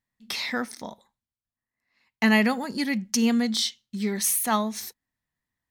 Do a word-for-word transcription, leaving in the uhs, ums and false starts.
Be careful. And I don't want you to damage yourself